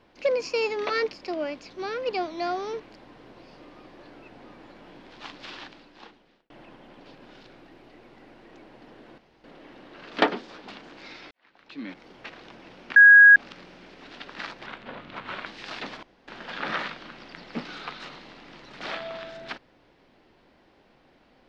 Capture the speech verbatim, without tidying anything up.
I'm gonna say the monster words. Mom, we don't know them. Come here.